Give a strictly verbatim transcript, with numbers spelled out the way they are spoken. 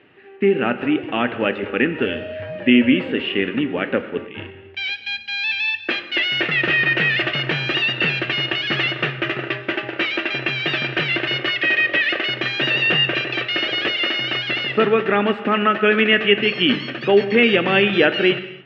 ते रात्री आठ वाजेपर्यंत देवीस शेरणी वाटप होते. सर्व ग्रामस्थांना कळविण्यात येते की कवठे यमाई यात्रे